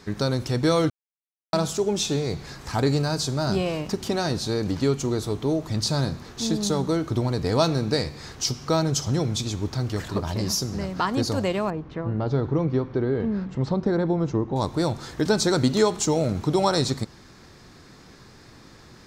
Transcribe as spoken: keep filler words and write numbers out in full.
일단은 개별 따라서 조금씩 다르긴 하지만 예. 특히나 이제 미디어 쪽에서도 괜찮은 실적을 음. 그동안에 내왔는데 주가는 전혀 움직이지 못한 기업들이 그렇게요. 많이 있습니다. 네, 많이 또 내려와 있죠. 음, 맞아요. 그런 기업들을 음. 좀 선택을 해보면 좋을 것 같고요. 일단 제가 미디어 업종 그동안에 이제